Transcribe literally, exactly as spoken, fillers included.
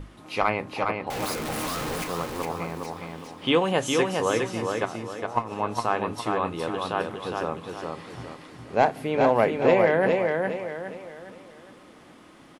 giant, giant pulses, which are like little hands. Little hands. He only has he six, only has legs. Six legs. He's got one on one side and two on the other side, which is um, that female right there.